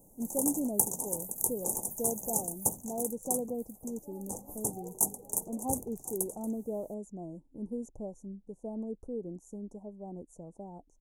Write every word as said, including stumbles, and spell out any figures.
In seventeen eighty-four, Philip, third Baron, married a celebrated beauty in Miss Craven, and had issue Armigell Esme, in whose person the family prudence seemed to have run itself out.